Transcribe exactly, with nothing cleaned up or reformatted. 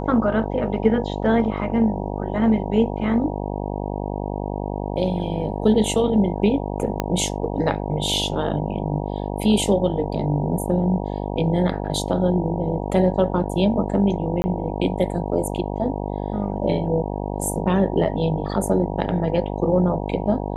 أصلًا جرّبتِ قبل كده تشتغلي حاجة من كلّها من البيت يعني؟ آآ كل الشغل من البيت مش ك لأ مش يعني في شغل كان مثلًا إن أنا أشتغل تلات، أربع أيام وأكمّل يومين من البيت ده كان كويس جدًا، آه. آآ بس بعد لأ يعني حصلت بقى أمّا جات كورونا وكده